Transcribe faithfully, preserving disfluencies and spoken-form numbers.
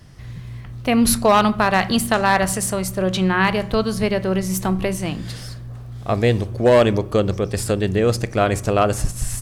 Temos quórum para instalar a sessão extraordinária. Todos os vereadores estão presentes. Havendo quórum, invocando a proteção de Deus, declaro instalada a